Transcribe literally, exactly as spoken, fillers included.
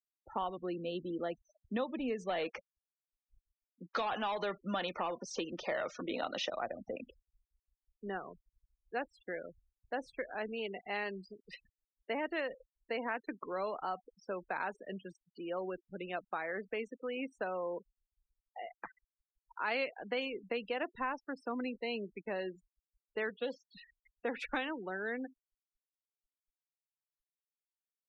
probably maybe like nobody is like gotten all their money problems taken care of from being on the show, I don't think. No, that's true. That's true. I mean, and they had to they had to grow up so fast and just deal with putting out fires, basically. So, I they they get a pass for so many things because they're just they're trying to learn